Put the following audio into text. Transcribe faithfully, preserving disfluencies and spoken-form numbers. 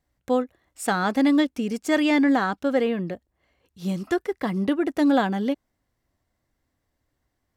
ഇപ്പോൾ സാധനങ്ങൾ തിരിച്ചറിയാനുള്ള ആപ്പ് വരെയുണ്ട്. എന്തൊക്കെ കണ്ടുപിടിത്തങ്ങളാണല്ലേ!